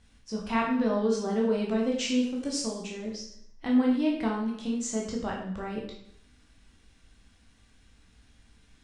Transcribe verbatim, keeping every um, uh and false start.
So Cap'n Bill was led away by the chief of the soldiers, and when he had gone the king said to Button-Bright,